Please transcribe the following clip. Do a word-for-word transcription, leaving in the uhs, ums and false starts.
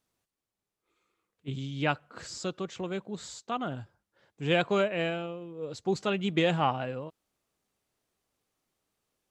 Jak se to člověku stane? Protože jako je, je, spousta lidí běhá, jo?